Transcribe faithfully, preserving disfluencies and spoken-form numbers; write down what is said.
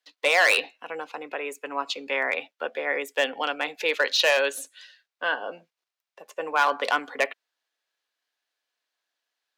Barry. I don't know if anybody's been watching Barry, but Barry's been one of my favorite shows um, that's been wildly unpredictable.